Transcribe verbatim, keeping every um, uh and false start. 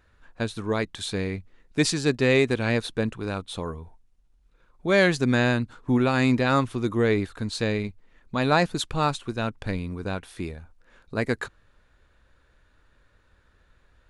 has the right to say, "This is a day that I have spent without sorrow"? Where is the man who, lying down for the grave, can say, "My life has passed without pain, without fear, like a